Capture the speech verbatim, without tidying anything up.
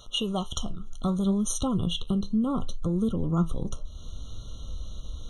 She left him, a little astonished and not a little ruffled.